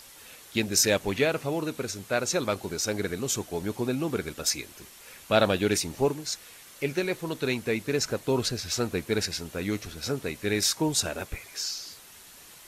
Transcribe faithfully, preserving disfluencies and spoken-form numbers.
Quien desea apoyar, favor de presentarse al Banco de Sangre del Nosocomio con el nombre del paciente. Para mayores informes, el teléfono treinta y tres catorce sesenta y tres sesenta y ocho sesenta y tres con Sara Pérez.